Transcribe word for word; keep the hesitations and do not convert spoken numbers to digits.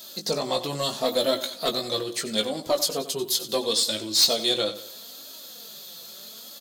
Իտրամադունը հագարակ ակնկալություններում բարձրացուց դոկոսներու սագերը։